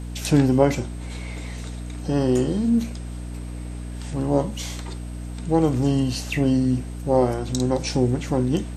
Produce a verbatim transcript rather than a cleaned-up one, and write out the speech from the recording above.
to the motor, and we want one of these three wires, and we're not sure which one yet.